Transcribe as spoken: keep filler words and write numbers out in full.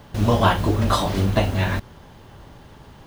เมื่อวานกูเพิ่งขอมึงแต่งงาน